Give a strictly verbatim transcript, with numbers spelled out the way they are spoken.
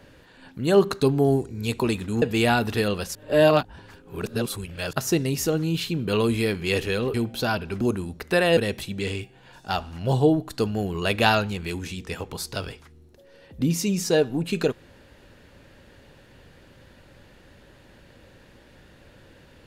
Měl k tomu několik důvodů, vyjádřil ve své asi nejsilnějším bylo, že věřil, že upsat do bodů, které dobré příběhy a mohou k tomu legálně využít jeho postavy. D C se vůči kroku